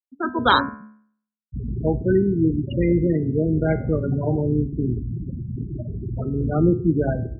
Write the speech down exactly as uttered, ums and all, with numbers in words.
Circle back. Hopefully we'll be changing and going back to our normal routine. I mean, I miss you guys.